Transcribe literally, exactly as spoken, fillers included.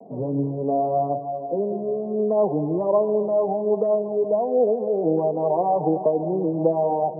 جميلا إنهم يرونه بعيدا ونراه قريبا